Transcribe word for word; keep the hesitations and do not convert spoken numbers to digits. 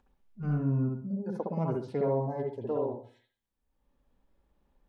うん、そこまで違わないけど、